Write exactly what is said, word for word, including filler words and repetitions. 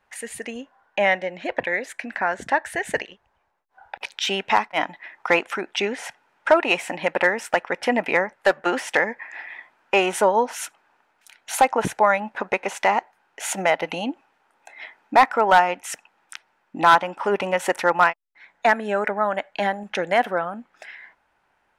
Toxicity and inhibitors can cause toxicity. G-Pac-Man, grapefruit juice, protease inhibitors like ritonavir, the booster, azoles, cyclosporine pabicostat, cimetidine, macrolides, not including azithromycin, amiodarone and dronedarone,